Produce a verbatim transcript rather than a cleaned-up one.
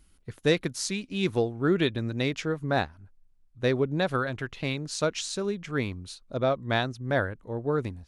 If they could see evil rooted in the nature of man, they would never entertain such silly dreams about man's merit or worthiness.